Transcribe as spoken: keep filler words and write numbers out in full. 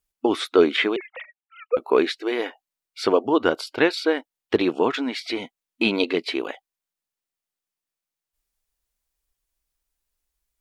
устойчивость, спокойствие, свободу от стресса, тревожности и негатива.